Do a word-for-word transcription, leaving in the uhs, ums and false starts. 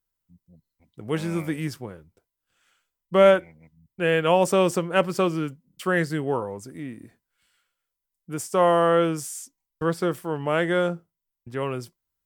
The Witches of the East Wind. But, and also some episodes of Strange New Worlds. E. This stars Marissa Farmiga, Jonas